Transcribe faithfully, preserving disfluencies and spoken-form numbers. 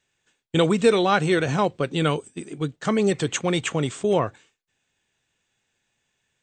You know, we did a lot here to help, but, you know, we're coming into twenty twenty-four.